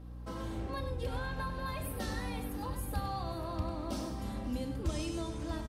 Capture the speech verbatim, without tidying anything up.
มันย้อนน้ำลายสายสมองสอเมียนทำไมมองพลับ